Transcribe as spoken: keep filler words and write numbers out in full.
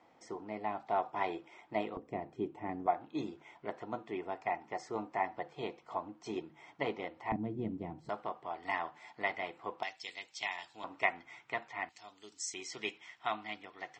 สูงในลาวต่อไปในโอกาสที่ทานหวังอีรัฐมนตรีว่าการกระทรวงต่างประเทศของจีนได้เดินทางมาเยี่ยมยามสปป.ลาวและได้พบปะเจรจาร่วมกันกับท่านทองรุ่นศรีสุริตรรองนายกรัฐ